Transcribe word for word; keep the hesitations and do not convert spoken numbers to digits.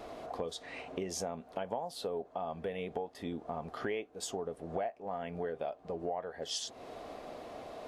close, is um, I've also um, been able to um, create the sort of wet line where the, the water has